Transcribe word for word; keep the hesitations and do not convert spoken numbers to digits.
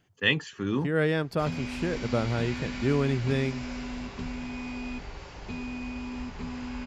Thanks, Foo. Here I am talking shit about how you can't do anything.